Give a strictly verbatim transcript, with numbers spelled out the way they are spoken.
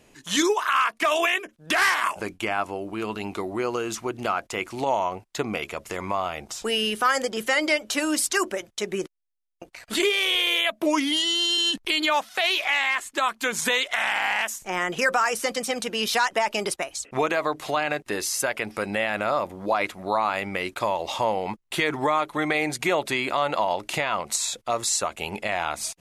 You are going down! The gavel-wielding gorillas would not take long to make up their minds. We find the defendant too stupid to be the Yeah, boy! In your face ass, Doctor Z-ass! And hereby sentence him to be shot back into space. Whatever planet this second banana of white rhyme may call home, Kid Rock remains guilty on all counts of sucking ass.